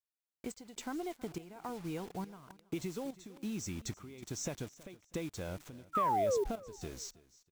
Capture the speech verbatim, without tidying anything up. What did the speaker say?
is to determine if the data are real or not. It is all too easy to create a set of fake data for nefarious purposes.